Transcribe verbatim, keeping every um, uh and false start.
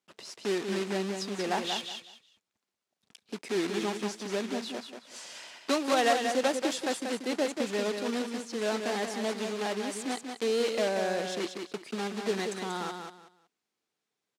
puisque mes amis sont des lâches, et que les gens font ce qu'ils veulent, bien sûr. Donc voilà, je ne sais pas ce que je ferai cet été parce que je vais retourner au Festival international du journalisme et euh, j'ai aucune envie de mettre un,